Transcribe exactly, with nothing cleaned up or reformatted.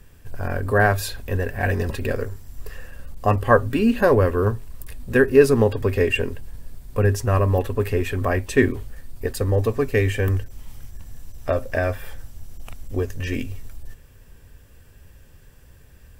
uh, graphs and then adding them together. On part B, however, there is a multiplication, but it's not a multiplication by two. It's a multiplication of f with g.